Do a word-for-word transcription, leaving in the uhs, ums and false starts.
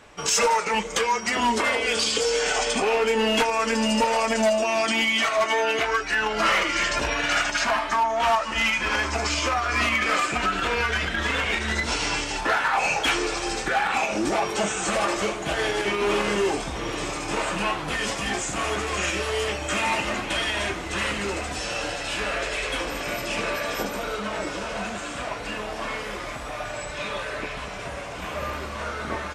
Jordan fucking bitch. Money, money, money, money, y'all don't work it with. Try to rock me, then go shawty, that's what buddy did. Bow, bow, what the fuck the hell? But my bitch gets out of here, come and bad deal. Yeah, yeah, better know who you fucking with.